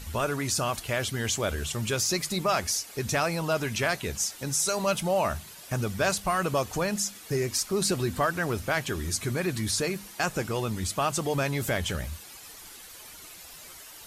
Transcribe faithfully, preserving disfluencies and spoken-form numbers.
Buttery soft cashmere sweaters from just sixty bucks, Italian leather jackets, and so much more. And the best part about Quince, they exclusively partner with factories committed to safe, ethical, and responsible manufacturing.